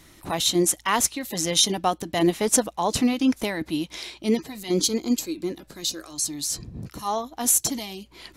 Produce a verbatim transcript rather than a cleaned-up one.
Questions. Ask your physician about the benefits of alternating therapy in the prevention and treatment of pressure ulcers. Call us today